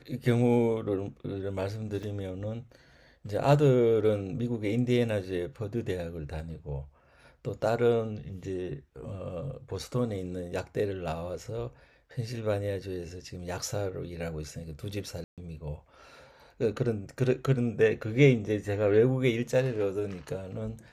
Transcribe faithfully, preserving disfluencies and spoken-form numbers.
이 경우를 말씀드리면은 이제 아들은 미국의 인디애나주의 퍼듀 대학을 다니고 또 딸은 이제 어, 보스턴에 있는 약대를 나와서 펜실바니아주에서 지금 약사로 일하고 있으니까 두 집 살림이고 그- 그런 그런- 그런데 그게 이제 제가 외국에 일자리를 얻으니까는